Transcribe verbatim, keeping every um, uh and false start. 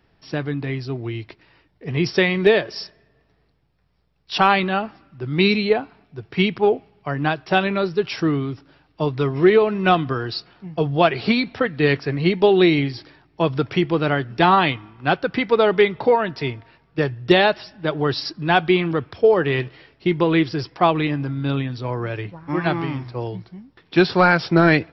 seven days a week. And he's saying this: China, the media, the people are not telling us the truth of the real numbers of what he predicts and he believes of the people that are dying, not the people that are being quarantined. The deaths that were not being reported, he believes is probably in the millions already. Wow. We're not being told. Mm-hmm. Just last night,